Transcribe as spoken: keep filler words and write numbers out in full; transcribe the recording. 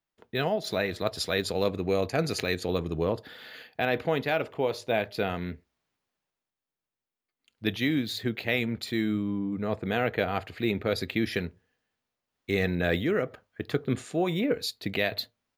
you know, all slaves, lots of slaves all over the world, tons of slaves all over the world. And I point out, of course, that um, the Jews who came to North America after fleeing persecution in uh, Europe, it took them four years to get